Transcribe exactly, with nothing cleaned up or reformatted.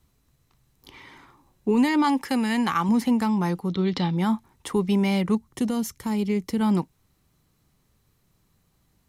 오늘만큼은 아무 생각 말고 놀자며 조빔의 Look to the Sky를 틀어놓고